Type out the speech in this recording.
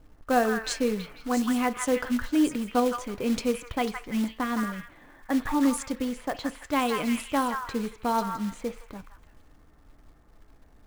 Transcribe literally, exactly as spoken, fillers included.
Go, too, when he had so completely vaulted into his place in the family, and promised to be such a stay and staff to his father and sister.